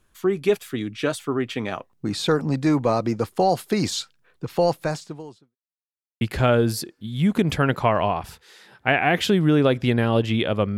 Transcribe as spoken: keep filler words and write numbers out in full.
free gift for you just for reaching out. We certainly do, Bobby. The fall feasts, the fall festivals. Because you can turn a car off. I actually really like the analogy of a